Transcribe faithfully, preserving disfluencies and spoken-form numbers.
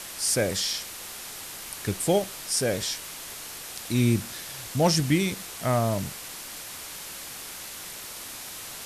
сееш. Какво сееш? И може би а,